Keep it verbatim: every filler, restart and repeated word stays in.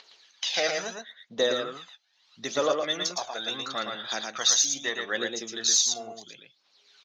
Kev Dev, development of the Lincoln had proceeded relatively smoothly.